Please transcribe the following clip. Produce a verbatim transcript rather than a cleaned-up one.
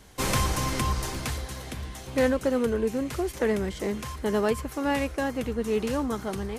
Nano kada manunidun ko story machine. Na the Voice of America, the radio makamane.